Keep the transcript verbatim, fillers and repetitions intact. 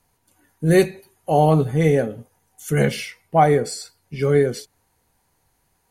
Let all hail, fresh, pious, joyous.